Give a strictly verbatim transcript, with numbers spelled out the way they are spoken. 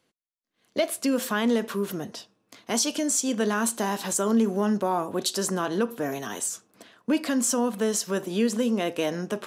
Let's do a final improvement. As you can see, the last staff has only one bar, which does not look very nice. We can solve this with using again the